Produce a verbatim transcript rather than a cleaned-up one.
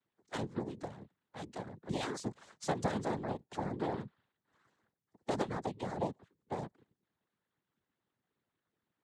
Yes, sometimes I might try to put another down.